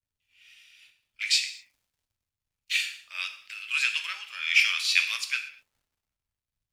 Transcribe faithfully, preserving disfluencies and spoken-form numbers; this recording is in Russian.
Алексей. Друзья, доброе утро. Еще раз, семь двадцать пять.